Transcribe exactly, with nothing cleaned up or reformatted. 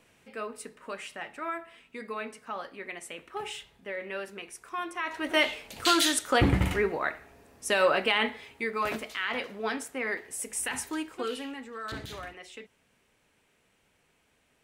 Go to push that drawer, you're going to call it, you're going to say push, their nose makes contact with it, closes, click, reward. So again, you're going to add it once they're successfully closing the drawer door, and this should